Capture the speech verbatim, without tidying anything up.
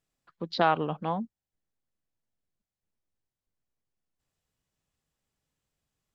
escucharlos, ¿no?